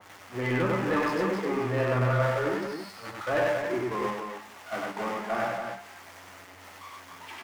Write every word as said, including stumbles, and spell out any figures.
They look themselves in their laboratories and track people as God has.